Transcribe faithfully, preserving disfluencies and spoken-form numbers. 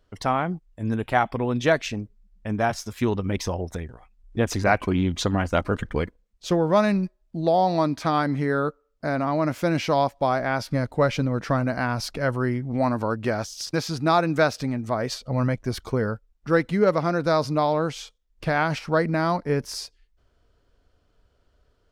of time and then a capital injection. And that's the fuel that makes the whole thing run. That's exactly, you summarized that perfectly. So we're running long on time here. And I want to finish off by asking a question that we're trying to ask every one of our guests. This is not investing advice. I want to make this clear. Drake, you have one hundred thousand dollars cash right now. It's